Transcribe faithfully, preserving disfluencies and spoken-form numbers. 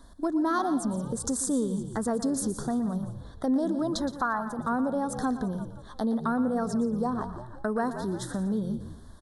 What maddens me is to see, as I do see plainly, that midwinter finds in Armadale's company, and in Armadale's new yacht, a refuge from me.